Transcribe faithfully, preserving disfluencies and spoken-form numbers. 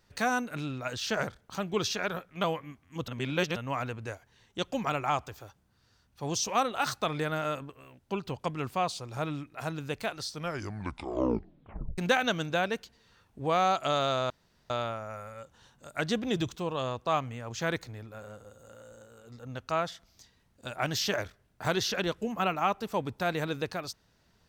كان الشعر، خلينا نقول الشعر نوع متنوع أنواع الإبداع يقوم على العاطفة. فهو السؤال الأخطر اللي أنا قلته قبل الفاصل، هل هل الذكاء الاصطناعي يملك عقل؟ دعنا من ذلك، وأجبني دكتور طامي أو شاركني النقاش عن الشعر. هل الشعر يقوم على العاطفة، وبالتالي هل الذكاء